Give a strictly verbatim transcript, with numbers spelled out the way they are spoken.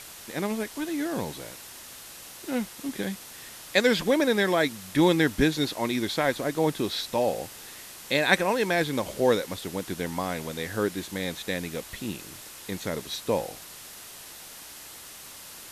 And I was like, where are the urinals at? Oh, okay. And there's women in there, like, doing their business on either side. So I go into a stall, and I can only imagine the horror that must have went through their mind when they heard this man standing up peeing inside of a stall.